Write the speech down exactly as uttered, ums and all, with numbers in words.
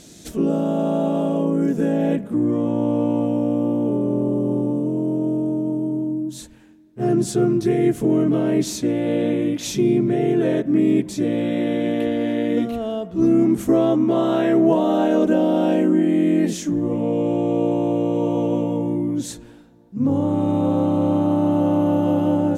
flower that grows, and someday for my sake she may let me take the bloom from my wild Irish rose. My